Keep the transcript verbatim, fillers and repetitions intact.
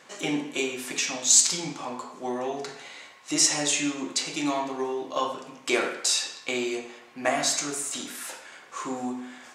In a fictional steampunk world, this has you taking on the role of Garrett, a master thief who